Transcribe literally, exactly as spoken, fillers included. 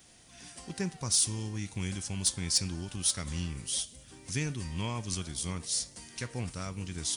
O tempo passou e com ele fomos conhecendo outros caminhos, vendo novos horizontes que apontavam direções